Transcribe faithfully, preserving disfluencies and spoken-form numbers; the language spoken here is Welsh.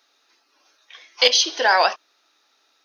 Es i draw at